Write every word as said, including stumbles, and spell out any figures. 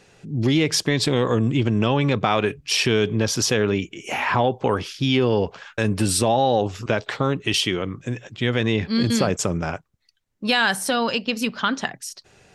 re-experiencing or, or even knowing about it should necessarily help or heal and dissolve that current issue. Um, do you have any mm-hmm. insights on that? Yeah. So it gives you context.